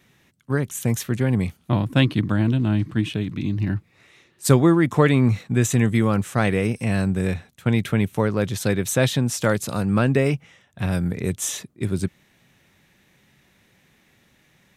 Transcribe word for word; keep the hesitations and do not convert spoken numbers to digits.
Rick, thanks for joining me. Oh, thank you, Brandon. I appreciate being here. So we're recording this interview on Friday, and the twenty twenty-four legislative session starts on Monday. Um, it's it was a